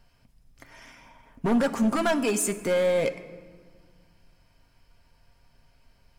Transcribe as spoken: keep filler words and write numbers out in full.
뭔가 궁금한 게 있을 때